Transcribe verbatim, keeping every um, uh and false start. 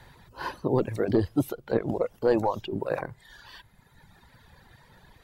whatever it is that they, they want to wear.